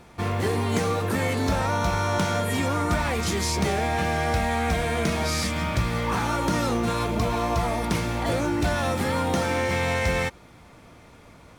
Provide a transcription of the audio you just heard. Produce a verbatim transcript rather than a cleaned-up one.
And your great love, your righteousness, I will not walk another way.